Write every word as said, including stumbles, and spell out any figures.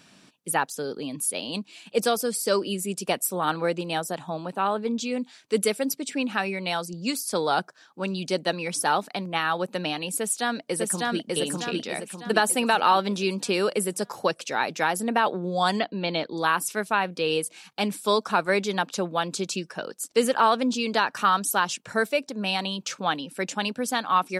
is absolutely insane. It's also so easy to get salon-worthy nails at home with Olive and June. The difference between how your nails used to look when you did them yourself and now with the Mani system is system, a complete is game a changer. Is a complete, the best thing about Olive and June too is it's a quick dry. Dries in about one minute, lasts for five days, and full coverage in up to one to two coats. Visit olive and june dot com slash perfect mani twenty for twenty percent off your